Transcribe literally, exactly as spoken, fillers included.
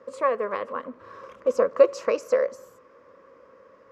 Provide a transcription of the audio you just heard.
Let's try the red one. These are good tracers.